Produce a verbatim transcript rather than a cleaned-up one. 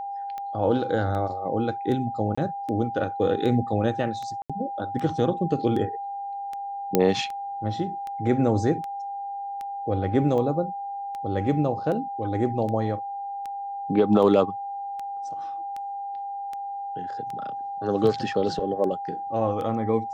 هقول هقول لك ايه المكونات، وانت هت- ايه مكونات يعني صوص الجبنه، هديك اختيارات وانت تقول لي ايه. ماشي. ماشي. جبنه وزيت، ولا جبنه ولبن، ولا جبنه وخل، ولا جبنه وميه؟ جبنة ولبن. صح. اي خدمة يا عم. انا ما جاوبتش ولا سؤال غلط كده. اه انا جاوبت